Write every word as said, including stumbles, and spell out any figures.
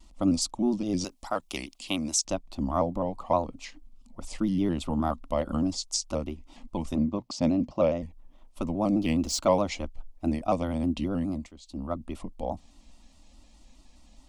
From the school days at Parkgate came the step to Marlborough College, where three years were marked by earnest study, both in books and in play, for the one gained a scholarship and the other an enduring interest in rugby football.